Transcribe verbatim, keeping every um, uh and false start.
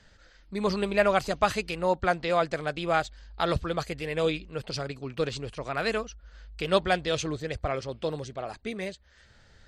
Vimos un Emiliano García Paje que no planteó alternativas a los problemas que tienen hoy nuestros agricultores y nuestros ganaderos, que no planteó soluciones para los autónomos y para las pymes.